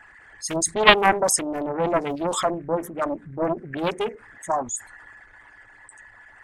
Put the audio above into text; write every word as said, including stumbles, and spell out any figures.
Se inspiran ambas en la novela de Johann Wolfgang von Goethe, Faust.